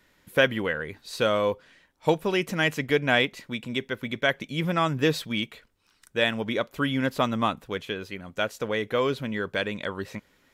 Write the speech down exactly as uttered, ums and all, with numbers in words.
February. So hopefully tonight's a good night. We can get, if we get back to even on this week, then we'll be up three units on the month, which is, you know, that's the way it goes when you're betting every single